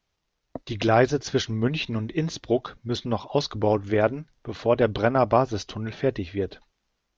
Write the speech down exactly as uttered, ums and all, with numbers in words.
Die Gleise zwischen München und Innsbruck müssen noch ausgebaut werden, bevor der Brenner Basistunnel fertig wird.